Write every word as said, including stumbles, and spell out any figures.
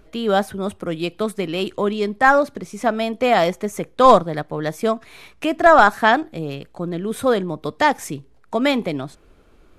unos proyectos de ley orientados precisamente a este sector de la población que trabajan eh, con el uso del mototaxi. Coméntenos.